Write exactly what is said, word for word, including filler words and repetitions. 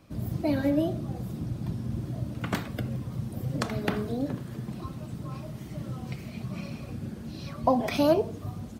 Melanie. Melanie. Open.